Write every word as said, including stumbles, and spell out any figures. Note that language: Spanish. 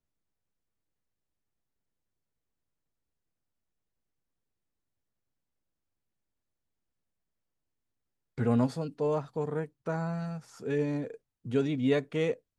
pero no son todas correctas. Eh, yo diría que